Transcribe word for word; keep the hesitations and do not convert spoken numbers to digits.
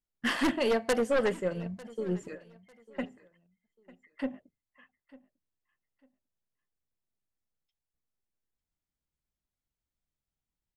やっぱりそうですよね。そうですよね。